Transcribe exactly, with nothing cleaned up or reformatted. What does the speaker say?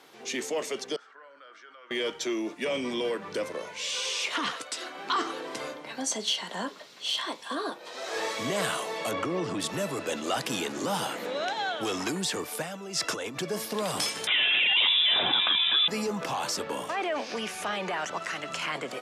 She forfeits the throne of Genovia to young Lord Devereux. Shut up! Grandma said shut up? Shut up. Now, a girl who's never been lucky in love Whoa. will lose her family's claim to the throne. The impossible. Why don't we find out what kind of candidate